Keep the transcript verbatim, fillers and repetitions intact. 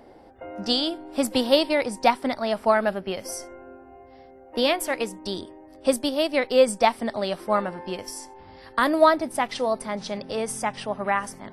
D. His behavior is definitely a form of abuse. The answer is D. His behavior is definitely a form of abuse. Unwanted sexual attention is sexual harassment.